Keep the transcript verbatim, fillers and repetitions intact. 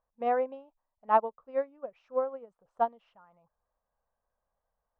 Marry me, and I will clear you as surely as the sun is shining."